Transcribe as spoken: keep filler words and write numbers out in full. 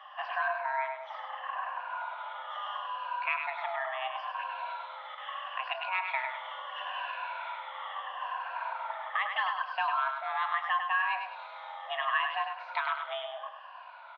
the strong currents, capture some mermaids. I said capture. I felt so awesome about myself, guys. You know, I just stopped being